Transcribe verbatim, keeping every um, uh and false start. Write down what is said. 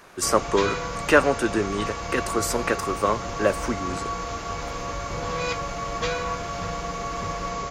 de Saint-Paul, quarante-deux mille quatre cent quatre-vingts La Fouillouse.